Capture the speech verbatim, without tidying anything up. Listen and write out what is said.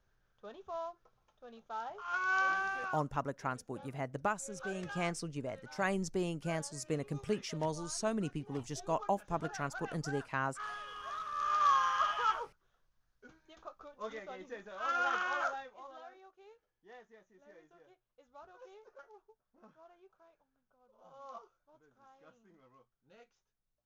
twenty-four, twenty-five. On public transport, you've had the buses being cancelled, you've had the trains being cancelled, it's been a complete schmozzle. So many people have just got off public transport into their cars. You've got coach. Okay, okay, so, so, all alive, all alive, all alive. Is Larry okay? Yes, yes, he's here, he's okay. Here. Is Rod okay? Rod, are you crying? Oh my god, Rod. Oh, Rod's crying. Disgusting, bro. Next.